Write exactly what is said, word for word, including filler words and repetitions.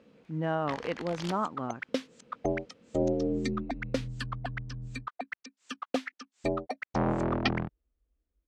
No, it was not luck.